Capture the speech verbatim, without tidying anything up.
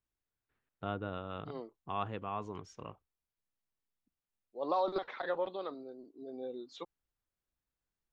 لا ده مم. اه هيبقى عظمة الصراحة. والله اقول لك حاجه برضو، انا من من السوبر